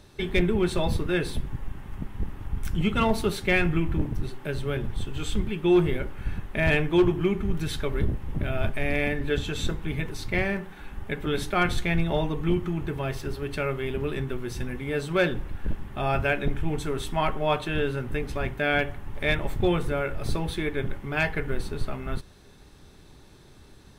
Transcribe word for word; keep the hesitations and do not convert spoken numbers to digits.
you can do is also this. You can also scan Bluetooth as well. So just simply go here and go to Bluetooth discovery uh, and just, just simply hit scan. It will start scanning all the Bluetooth devices which are available in the vicinity as well. Uh, that includes your smartwatches and things like that. And of course there are associated M A C addresses. I'm not